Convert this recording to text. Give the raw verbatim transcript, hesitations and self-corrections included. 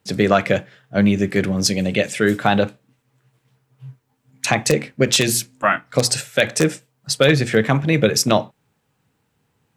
to be like a only the good ones are going to get through kind of tactic, which is right. cost effective, I suppose, if you're a company, but it's not